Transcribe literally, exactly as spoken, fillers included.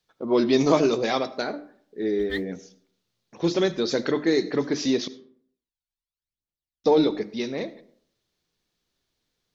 volviendo a lo de Avatar, eh, justamente, o sea, creo que, creo que sí es todo lo que tiene